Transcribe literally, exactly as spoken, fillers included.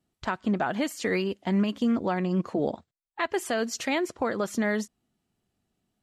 talking about history and making learning cool. Episodes transport listeners